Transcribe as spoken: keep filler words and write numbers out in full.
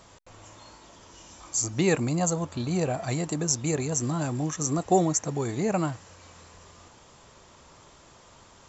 сбер меня зовут лера а я тебя сбер я знаю мы уже знакомы с тобой верно